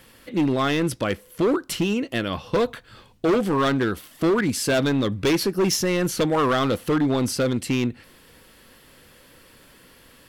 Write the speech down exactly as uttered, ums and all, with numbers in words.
Lions by fourteen and a hook. Over under forty-seven. They're basically saying somewhere around a thirty-one seventeen